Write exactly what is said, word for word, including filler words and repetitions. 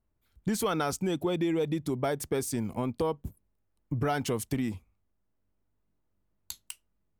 This one na snake wey dey ready to bite person on top branch of tree.